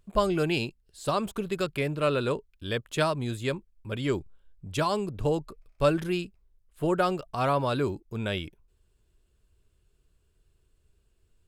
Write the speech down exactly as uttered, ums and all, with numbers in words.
కేంగ్టాంగ్లోని సాంస్కృతిక కేంద్రాలలో లెప్చా మ్యూజియం మరియు జాంగ్ ధోక్ పల్రి ఫోడాంగ్ ఆరామాలు ఉన్నాయి.